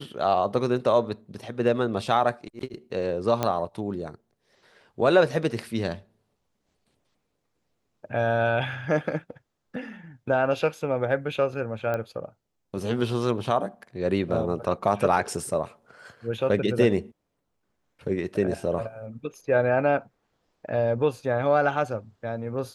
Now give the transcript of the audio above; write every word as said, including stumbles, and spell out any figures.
اعتقد انت اه بت- بتحب دايما مشاعرك ايه آه، ظاهرة على طول يعني، ولا بتحب تخفيها؟ آه... لا، انا شخص ما بحبش اظهر مشاعري بصراحه. ما بتحبش تظهر مشاعرك؟ غريبة، اه، انا مش توقعت شاطر العكس الصراحة. مش شاطر في ده. فاجئتني. فاجئتني الصراحة. آه، بص يعني انا، آه، بص يعني هو على حسب يعني، بص